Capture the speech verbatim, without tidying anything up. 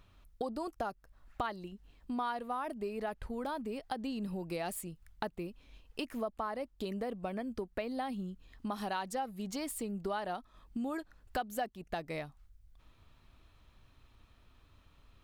ਉਦੋਂ ਤੱਕ ਪਾਲੀ ਮਾਰਵਾੜ ਦੇ ਰਾਠੌੜਾਂ ਦੇ ਅਧੀਨ ਹੋ ਗਿਆ ਸੀ ਅਤੇ ਇੱਕ ਵਪਾਰਕ ਕੇਂਦਰ ਬਣਨ ਤੋਂ ਪਹਿਲਾਂ ਹੀ ਮਹਾਰਾਜਾ ਵਿਜੈ ਸਿੰਘ ਦੁਆਰਾ ਮੁੜ ਕਬਜ਼ਾ ਕੀਤਾ ਗਿਆ।